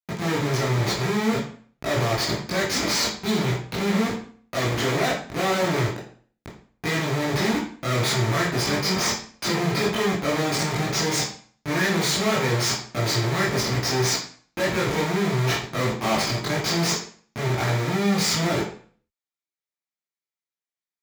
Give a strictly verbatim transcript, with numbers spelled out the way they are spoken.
Arizona of Austin, Texas, of Gillette, Wyoming, Daniel Lincoln of San Marcos, Texas, Tim Tipton of Austin, Texas, Miranda Suarez of San Marcos, Texas, Becca Vermoon of Austin, Texas, and Irene Smoke